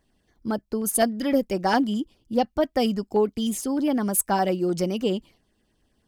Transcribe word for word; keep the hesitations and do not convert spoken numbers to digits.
ಮತ್ತು ಸದೃಢತೆಗಾಗಿ ಎಪ್ಪತ್ತೈದು ಕೋಟಿ ಸೂರ್ಯನಮಸ್ಕಾರ ಯೋಜನೆಗೆ